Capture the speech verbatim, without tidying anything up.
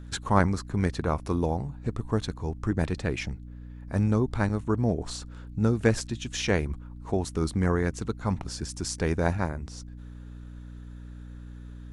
This crime was committed after long, hypocritical premeditation, and no pang of remorse, no vestige of shame caused those myriads of accomplices to stay their hands.